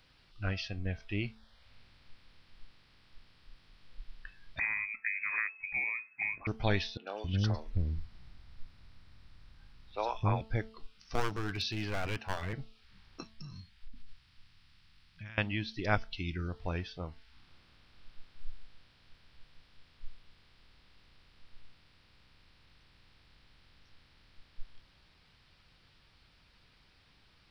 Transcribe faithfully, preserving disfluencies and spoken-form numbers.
Nice and nifty. Replace the nose cone. So I'll pick four vertices at a time and use the F key to replace them.